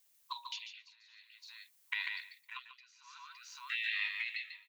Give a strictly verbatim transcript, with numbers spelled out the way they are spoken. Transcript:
Benim